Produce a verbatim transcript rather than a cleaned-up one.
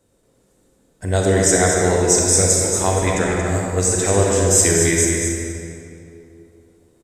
Another example of a successful comedy drama was the television series